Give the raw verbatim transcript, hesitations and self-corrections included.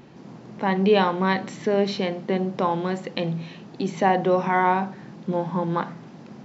Fandi Ahmad Sir Shenton Thomas and Isadhora Mohamed